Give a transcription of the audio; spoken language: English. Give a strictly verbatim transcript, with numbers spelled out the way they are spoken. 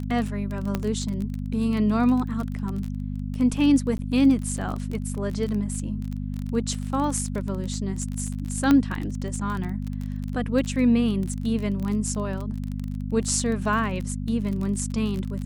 Every revolution, being a normal outcome, contains within itself its legitimacy, which false revolutionists sometimes dishonor, but which remains even when soiled, which survives even when stained with